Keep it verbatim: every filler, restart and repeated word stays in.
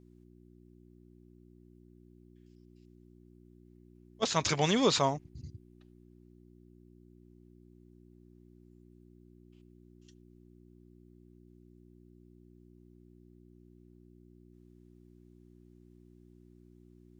Ouais, c'est un très bon niveau, ça, hein.